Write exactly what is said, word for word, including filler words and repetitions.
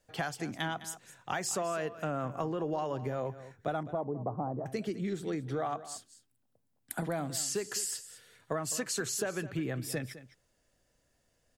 casting apps. I saw it uh, a little while ago, but I'm probably behind. I think it usually drops around six, around six or seven p.m. Central.